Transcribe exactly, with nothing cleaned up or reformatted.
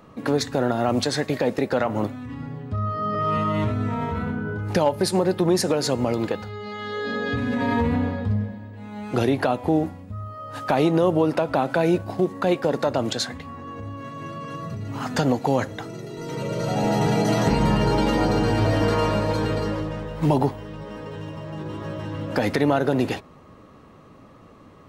Request करणार आमच्यासाठी काहीतरी करा म्हणून. त्या ऑफिसमध्ये तुम्ही सगळं सांभाळून घेता. घरी काकू काही न बोलता काकाही खूप काही करतात आमच्यासाठी. आता नको वाटतं. बघू काहीतरी मार्ग निघेल.